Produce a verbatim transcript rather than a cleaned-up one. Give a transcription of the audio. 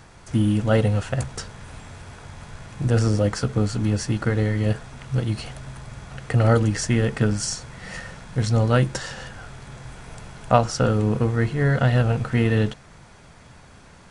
the lighting effect. This is like supposed to be a secret area, but you can, can hardly see it because there's no light. Also, over here I haven't created